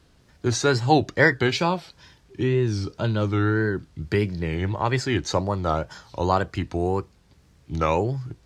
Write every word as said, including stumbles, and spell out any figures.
This says Hope. Eric Bischoff is another big name. Obviously, it's someone that a lot of people know.